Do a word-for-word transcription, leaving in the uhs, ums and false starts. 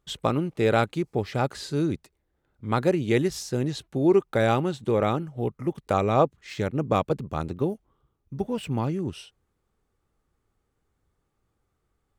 پنن تیراکی پوشاک سۭتۍ مگر ییٚلہ سٲنس پورٕ قیامس دوران ہوٹلک تالاب شیرنہٕ باپت بنٛد گوٚو بہٕ گوس مایوس۔